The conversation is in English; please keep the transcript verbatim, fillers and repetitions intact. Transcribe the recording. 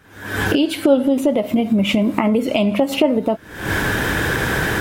Each fulfills a definite mission and is entrusted with a